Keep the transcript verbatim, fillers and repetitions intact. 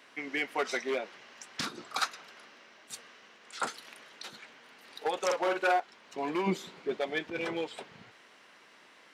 bien fuerte aquí. Otra puerta con luz que también tenemos